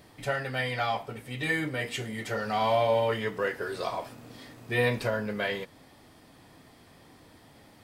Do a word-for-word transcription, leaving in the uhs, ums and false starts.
turn the main off, but if you do, make sure you turn all your breakers off. Then turn the main